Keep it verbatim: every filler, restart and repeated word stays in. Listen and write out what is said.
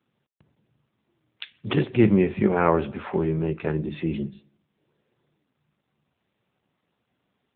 Just give me a few hours before you make any decisions.